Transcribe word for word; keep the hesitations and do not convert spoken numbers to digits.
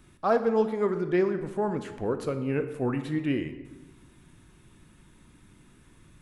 I've been looking over the daily performance reports on Unit forty-two D.